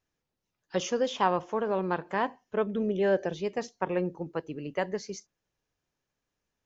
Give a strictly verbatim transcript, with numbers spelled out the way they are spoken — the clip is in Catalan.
Això deixava fora del mercat prop d'un milió de targetes per la incompatibilitat de sistema.